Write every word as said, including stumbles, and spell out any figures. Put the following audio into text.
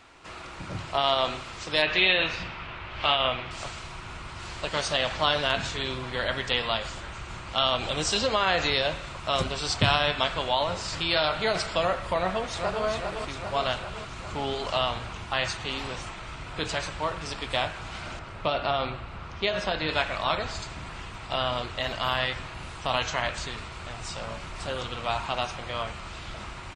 Um, so the idea is, um, like I was saying, applying that to your everyday life. Um, and this isn't my idea. Um, there's this guy, Michael Wallace. He uh, he runs Corner, Cornerhost, by the way. If you want a cool um, I S P with good tech support, he's a good guy. But um, he had this idea back in August, um, and I thought I'd try it too. And so I'll tell you a little bit about how that's been going.